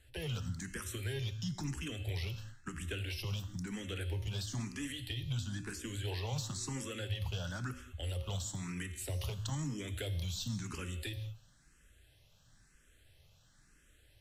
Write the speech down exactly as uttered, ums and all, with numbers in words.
Du personnel, y compris en congé. L'hôpital de Cholet demande à la population d'éviter de se déplacer aux urgences sans un avis préalable, en appelant son médecin traitant ou en cas de signe de gravité.